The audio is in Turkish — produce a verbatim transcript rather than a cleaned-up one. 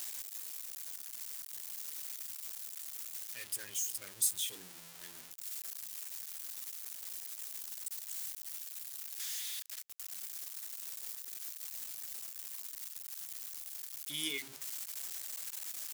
Evet, yani şu tarafı seçelim. Aynen. İyi.